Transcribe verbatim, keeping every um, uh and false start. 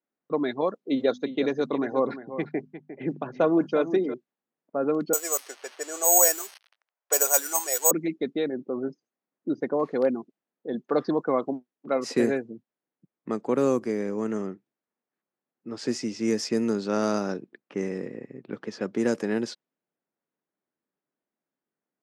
otro mejor y ya usted y quiere ese otro mejor. mejor. Y pasa mucho pasa así, mucho. pasa mucho así porque usted tiene uno bueno, pero sale uno mejor que el que tiene, entonces usted como que bueno, el próximo que va a comprar sí. es ese. Me acuerdo que, bueno, no sé si sigue siendo ya que los que se aspira a tener